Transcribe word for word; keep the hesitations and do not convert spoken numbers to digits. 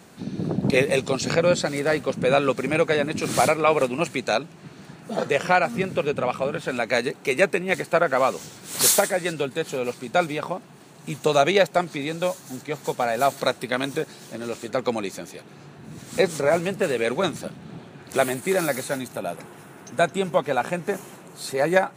que el consejero de Sanidad y Cospedal lo primero que hayan hecho es parar la obra de un hospital, dejar a cientos de trabajadores en la calle, que ya tenía que estar acabado. Se está cayendo el techo del Hospital Viejo y todavía están pidiendo un kiosco para helados prácticamente en el hospital como licencia. Es realmente de vergüenza la mentira en la que se han instalado. Da tiempo a que la gente se haya